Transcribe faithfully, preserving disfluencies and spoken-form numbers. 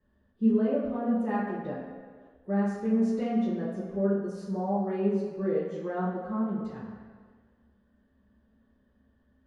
He lay upon its after-deck, grasping a stanchion that supported the small raised bridge round the conning tower.